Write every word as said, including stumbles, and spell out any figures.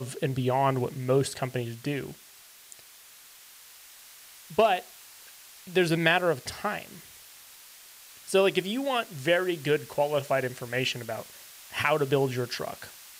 and beyond what most companies do. But there's a matter of time. So like if you want very good qualified information about how to build your truck,